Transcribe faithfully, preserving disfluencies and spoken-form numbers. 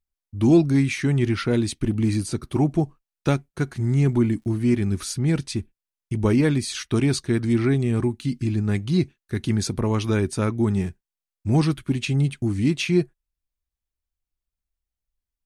долго еще не решались приблизиться к трупу, так как не были уверены в смерти и боялись, что резкое движение руки или ноги, какими сопровождается агония, может причинить увечье